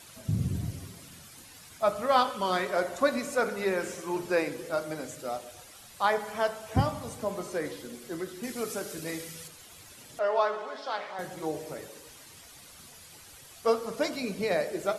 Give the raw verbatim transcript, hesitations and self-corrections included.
Uh, throughout my uh, twenty-seven years as an ordained uh, minister, I've had countless conversations in which people have said to me, oh, I wish I had your faith. But the thinking here is that